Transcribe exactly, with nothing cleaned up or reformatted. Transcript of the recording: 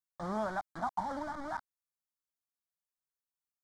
เออแล้วแล้วอ๋อรู้แล้วรู้แล้ว